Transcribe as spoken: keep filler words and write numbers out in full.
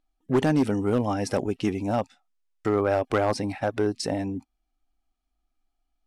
we don't even realize that we're giving up through our browsing habits and